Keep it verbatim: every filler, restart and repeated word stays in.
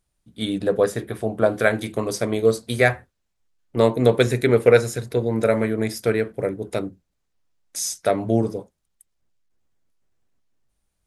y le voy a decir que fue un plan tranqui con los amigos y ya. No, no pensé que me fueras a hacer todo un drama y una historia por algo tan, tan burdo.